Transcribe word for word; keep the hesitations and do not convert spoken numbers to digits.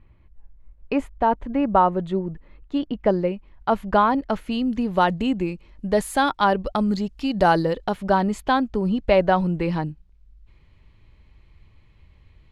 ਇਸ ਤੱਥ ਦੇ ਬਾਵਜੂਦ ਕਿ ਇਕੱਲੇ ਅਫ਼ਗ਼ਾਨ ਅਫੀਮ ਦੀ ਵਾਢੀ ਦੇ ਦਸਾਂ ਅਰਬ ਅਮਰੀਕੀ ਡਾਲਰ ਅਫ਼ਗ਼ਾਨਿਸਤਾਨ ਤੋਂ ਹੀ ਪੈਦਾ ਹੁੰਦੇ ਹਨ।